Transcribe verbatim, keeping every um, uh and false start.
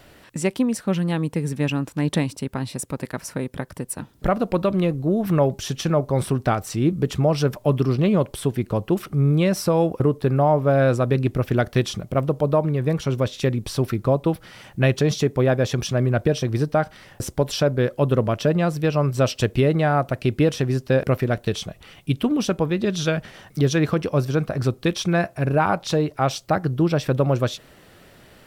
Z jakimi schorzeniami tych zwierząt najczęściej pan się spotyka w swojej praktyce? Prawdopodobnie główną przyczyną konsultacji, być może w odróżnieniu od psów i kotów, nie są rutynowe zabiegi profilaktyczne. Prawdopodobnie większość właścicieli psów i kotów najczęściej pojawia się przynajmniej na pierwszych wizytach z potrzeby odrobaczenia zwierząt, zaszczepienia, takiej pierwszej wizyty profilaktycznej. I tu muszę powiedzieć, że jeżeli chodzi o zwierzęta egzotyczne, raczej aż tak duża świadomość właścicieli